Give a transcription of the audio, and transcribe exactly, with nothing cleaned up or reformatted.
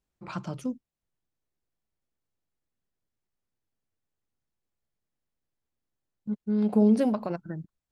받아줘? 음, 공증받거나 그래.